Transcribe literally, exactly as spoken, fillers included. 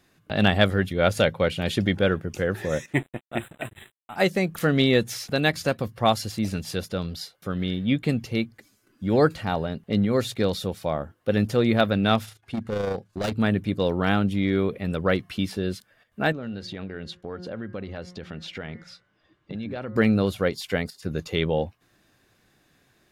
And I have heard you ask that question. I should be better prepared for it. I think for me, it's the next step of processes and systems. For me, you can take your talent and your skill so far, but until you have enough people, like-minded people around you and the right pieces, and I learned this younger in sports, everybody has different strengths, and you got to bring those right strengths to the table.